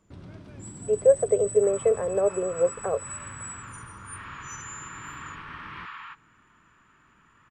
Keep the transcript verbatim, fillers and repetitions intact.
Details of the implementation are now being worked out.